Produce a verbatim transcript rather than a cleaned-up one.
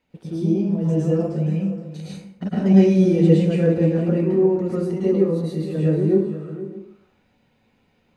aqui, mais ela também. Aí a gente vai ganhar para ir para os interiores, não sei se você já viu.